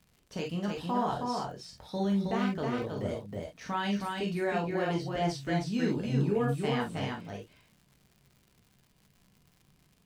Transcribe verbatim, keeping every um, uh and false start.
taking a taking pause, a pause, pulling, pulling back, back a little, little bit, bit, trying, trying to figure out what is best for you and your family. family.